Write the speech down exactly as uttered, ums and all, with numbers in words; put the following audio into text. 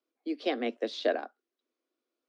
You can't make this shit up.